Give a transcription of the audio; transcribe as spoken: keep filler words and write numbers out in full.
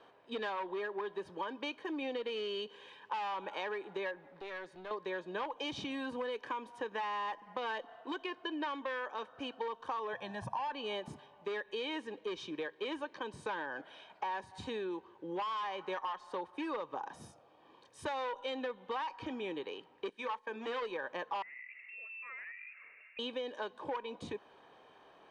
You know, we're we're this one big community. Um, every there there's no there's no issues when it comes to that. But look at the number of people of color in this audience. There is an issue. There is a concern as to why there are so few of us. So in the Black community, if you are familiar at all, even according to